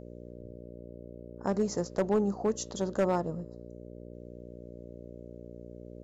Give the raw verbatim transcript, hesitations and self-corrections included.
алиса с тобой не хочет разговаривать